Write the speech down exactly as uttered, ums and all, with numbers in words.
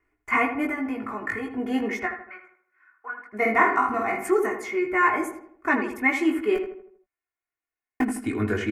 teilt mir dann den konkreten Gegenstand mit. Und wenn dann auch noch ein Zusatzschild da ist, kann nichts mehr schiefgehen. Die Unterschiede